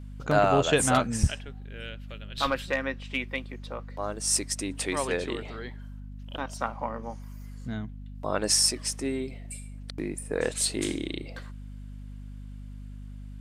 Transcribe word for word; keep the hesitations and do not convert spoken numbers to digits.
Welcome oh, to Bullshit Mountain. I took uh, full damage. How much damage do you think you took? Minus sixty, two thirty. Probably two or three. That's not horrible. No. Minus sixty, two thirty.